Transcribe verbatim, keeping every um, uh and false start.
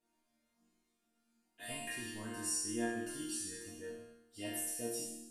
Eigentlich wollte Svea Betriebswirtin werden. Jetzt fährt sie